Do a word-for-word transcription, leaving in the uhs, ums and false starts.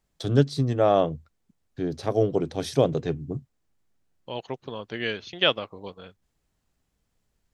전 여친이랑 그 자고 온 거를 더 싫어한다 대부분. 어, 그렇구나. 되게 신기하다, 그거는.